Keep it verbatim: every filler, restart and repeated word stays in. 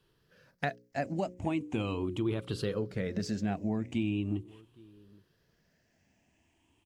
At, at what point, though, do we have to say, okay, this is not working?